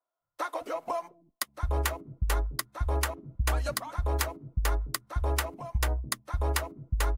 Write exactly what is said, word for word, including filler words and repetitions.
Tack up your bum. Tack up your, tack, tack up your, tack up your, tack, tack up your bum. Tack up your, tack,